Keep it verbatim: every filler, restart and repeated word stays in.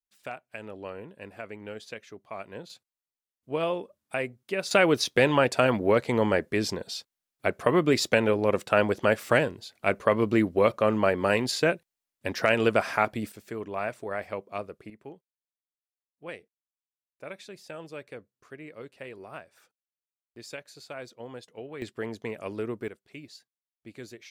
fat and alone and having no sexual partners? Well, I guess I would spend my time working on my business. I'd probably spend a lot of time with my friends. I'd probably work on my mindset and try and live a happy, fulfilled life where I help other people. Wait, that actually sounds like a pretty okay life. This exercise almost always brings me a little bit of peace because it